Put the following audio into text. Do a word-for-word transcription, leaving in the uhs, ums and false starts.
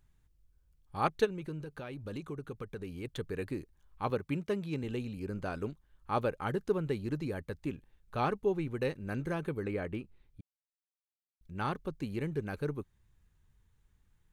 ஆற்றல் மிகுந்த காய் பலி கொடுக்கப்பட்டதை ஏற்ற பிறகு அவர் பின்தங்கிய நிலையில் இருந்தாலும், அவர் அடுத்து வந்த இறுதி ஆட்டத்தில் கார்போவை விட நன்றாக விளையாடி நாற்பத்து இரண்டு நகர்வுக்